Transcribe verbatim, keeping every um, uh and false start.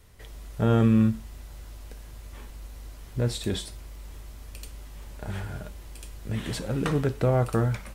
Um, let's just uh, make this a little bit darker.